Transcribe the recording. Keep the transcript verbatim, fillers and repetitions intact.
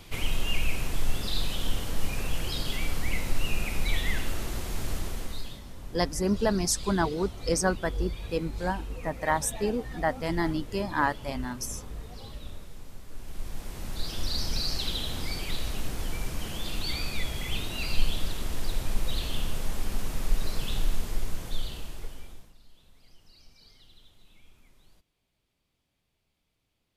L'exemple més conegut és el petit temple tetràstil d'Atena Nike a Atenes.